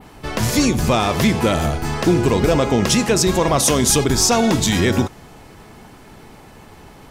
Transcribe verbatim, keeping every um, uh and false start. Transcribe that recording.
Viva a Vida, um programa com dicas e informações sobre saúde, educação.